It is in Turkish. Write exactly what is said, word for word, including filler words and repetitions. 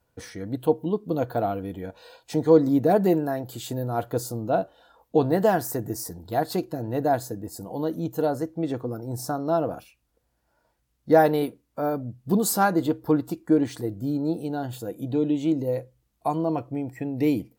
yaşıyor. Bir topluluk buna karar veriyor. Çünkü o lider denilen kişinin arkasında o ne derse desin, gerçekten ne derse desin, ona itiraz etmeyecek olan insanlar var. Yani bunu sadece politik görüşle, dini inançla, ideolojiyle anlamak mümkün değil.